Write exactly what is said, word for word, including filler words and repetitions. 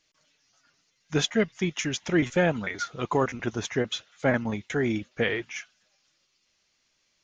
The strip features three families, according to the strip's "Family Tree" page.